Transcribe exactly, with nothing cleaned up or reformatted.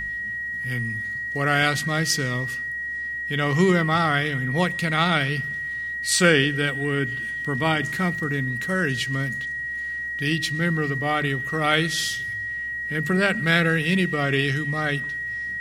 And what I ask myself, you know, who am I and what can I say that would provide comfort and encouragement to each member of the body of Christ, and for that matter, anybody who might